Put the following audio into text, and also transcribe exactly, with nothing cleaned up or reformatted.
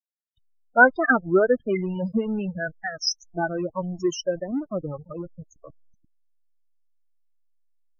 بلکه ابزار خیلی مهمی هم هست برای آموزش دادن آدم‌های متفاوت.